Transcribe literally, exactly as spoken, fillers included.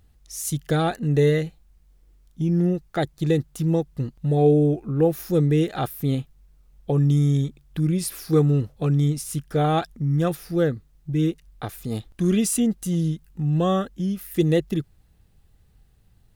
sika nde inu kacileng timoku mo lo fueme afien oni turis fuemu oni sika nya fuem be afien. Turisin ti ma i fenêtre